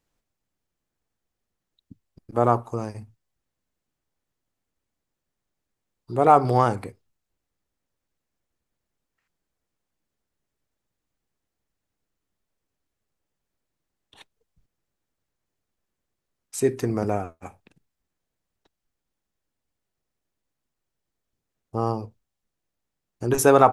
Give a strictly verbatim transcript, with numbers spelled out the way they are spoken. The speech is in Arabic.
بلعب كورة ايه؟ بلعب مهاجم. سبت الملاعب. اه، انا لسه بلعب